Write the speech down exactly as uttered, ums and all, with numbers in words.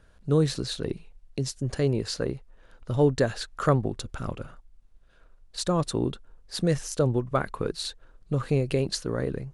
Noiselessly, instantaneously, the whole desk crumbled to powder. Startled, Smith stumbled backwards, knocking against the railing.